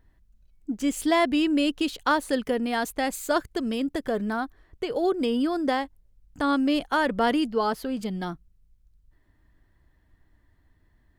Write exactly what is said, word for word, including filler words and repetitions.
जिसलै बी में किश हासल करने आस्तै सख्त मेह्नत करनां ते ओह् नेईं होंदा ऐ तां में हर बारी दुआस होई जन्नां।